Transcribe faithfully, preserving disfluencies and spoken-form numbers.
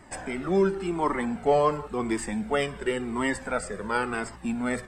El último rincón donde se encuentren nuestras hermanas y nuestros